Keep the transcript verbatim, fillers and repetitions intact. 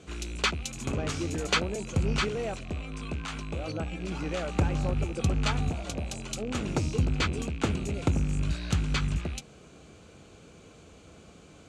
You might give your opponent an easy layup. Well, nothing easy there. Kai Sotto with the putback. Only eight, eighteen minutes.